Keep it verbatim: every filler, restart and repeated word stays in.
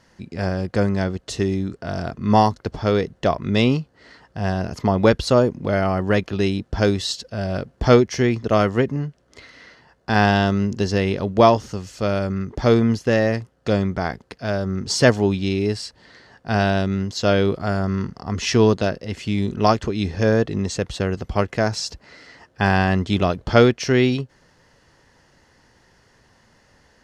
uh, going over to uh, mark the poet dot me. Uh, that's my website where I regularly post uh, poetry that I've written. Um, there's a, a wealth of um, poems there going back um, several years. Um, so um, I'm sure that if you liked what you heard in this episode of the podcast and you like poetry,